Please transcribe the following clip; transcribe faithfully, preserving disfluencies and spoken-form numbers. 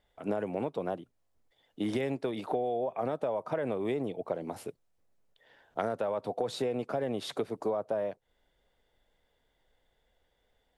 なるものとなり、威厳と威光をあなたは彼の上に置かれます。あなたは常しえに彼に祝福を与え、